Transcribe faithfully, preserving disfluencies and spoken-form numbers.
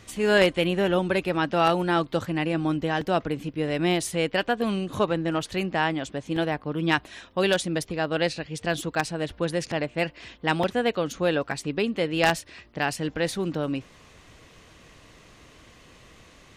Ha sido detenido el hombre que mató a una octogenaria en Monte Alto a principio de mes. Se trata de un joven de unos treinta años, vecino de A Coruña. Hoy los investigadores registran su casa después de esclarecer la muerte de Consuelo, casi veinte días tras el presunto homicidio.